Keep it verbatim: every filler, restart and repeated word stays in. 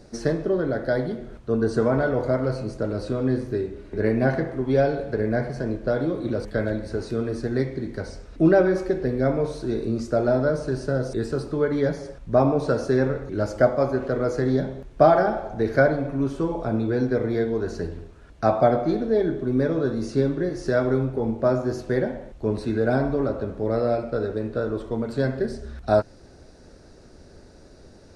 Centro de la calle, donde se van a alojar las instalaciones de drenaje pluvial, drenaje sanitario y las canalizaciones eléctricas. Una vez que tengamos eh, instaladas esas, esas tuberías, vamos a hacer las capas de terracería para dejar incluso a nivel de riego de sello. A partir del primero de diciembre se abre un compás de espera, considerando la temporada alta de venta de los comerciantes,